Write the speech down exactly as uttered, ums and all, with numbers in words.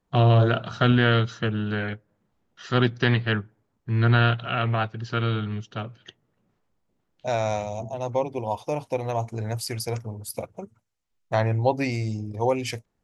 اه لا، خلي في الخيار التاني حلو، ان انا ابعت رسالة للمستقبل. آه انا برضو لو هختار اختار ان انا ابعت لنفسي رساله من المستقبل. يعني الماضي هو اللي